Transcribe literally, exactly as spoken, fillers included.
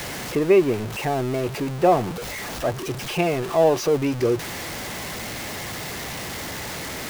Television can make you dumb, but it can also be good.